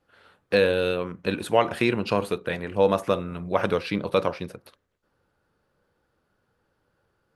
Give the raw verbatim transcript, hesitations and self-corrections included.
آه، الاسبوع الاخير من شهر ستة، يعني اللي هو مثلا واحد وعشرين او تلاتة وعشرين ستة.